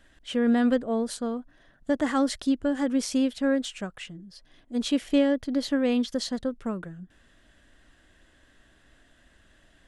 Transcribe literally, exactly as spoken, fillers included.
She remembered also that the housekeeper had received her instructions, and she feared to disarrange the settled program.